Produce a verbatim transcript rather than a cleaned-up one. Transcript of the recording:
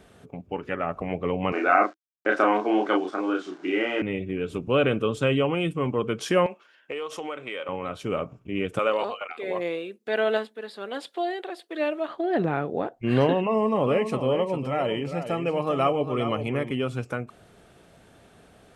porque la, como que la humanidad estaban como que abusando de sus bienes y de su poder. Entonces ellos mismos, en protección, ellos sumergieron la ciudad y está debajo del agua. Ok, pero las personas pueden respirar bajo del agua. No, no, no, de No, hecho, no, todo de lo hecho, todo lo contrario. Ellos contrario. están Ellos debajo del están agua, debajo pero del agua, imagina que pero ellos están